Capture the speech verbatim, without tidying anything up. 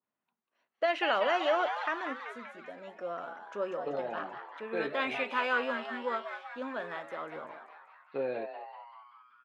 但是老外也有他们自己的那个桌游，对吧？就是，但是他要用通过英文来交流。对。